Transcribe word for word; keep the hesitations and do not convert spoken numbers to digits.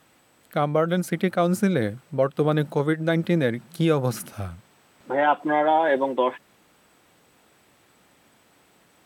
কাম্বারডেন city কাউন্সিলে বর্তমানে Covid নাইন্টিনের কি অবস্থা? ভাই আপনারা এবং দশ